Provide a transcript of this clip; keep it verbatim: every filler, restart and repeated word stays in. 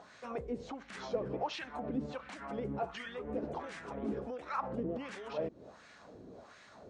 mais essouffle. Enchaîne couplet sur couplet, adulé, trouvé. Mon rap les dérange.